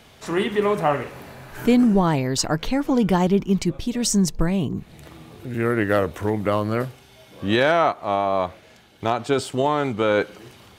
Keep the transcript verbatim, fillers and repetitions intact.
Three below target. Thin wires are carefully guided into Peterson's brain. Have you already got a probe down there? Yeah, uh, not just one, but